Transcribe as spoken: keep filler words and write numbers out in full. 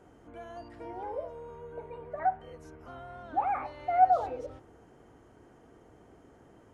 Really? You think so? Yeah, totally.